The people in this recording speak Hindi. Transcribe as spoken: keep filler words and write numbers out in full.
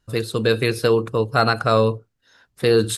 फिर सुबह फिर से उठो, खाना खाओ, फिर